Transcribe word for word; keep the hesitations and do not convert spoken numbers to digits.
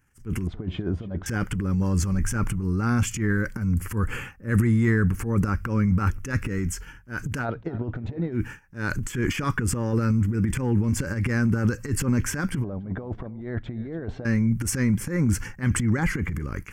hospitals, which is unacceptable and was unacceptable last year, and for every year before that going back decades, uh, that it will continue uh, to shock us all, and we'll be told once again that it's unacceptable, and we go from year to year saying the same things, empty rhetoric if you like.